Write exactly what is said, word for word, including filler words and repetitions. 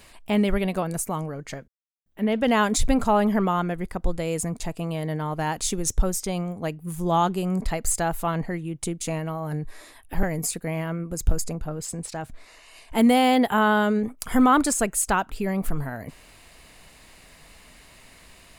and they were going to go on this long road trip. And they've been out, and she's been calling her mom every couple of days and checking in and all that. She was posting like vlogging type stuff on her YouTube channel, and her Instagram was posting posts and stuff. And then um, her mom just like stopped hearing from her.